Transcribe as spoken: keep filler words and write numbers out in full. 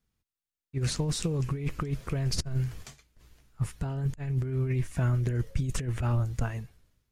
He was also a great-great-grandson of Ballantine Brewery founder Peter Valentine.